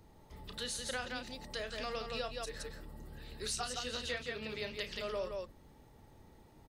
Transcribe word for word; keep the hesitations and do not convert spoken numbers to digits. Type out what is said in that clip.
Bo to jest strażnik technologii obcych. Już ale się zaciąłem, kiedy mówiłem technologii.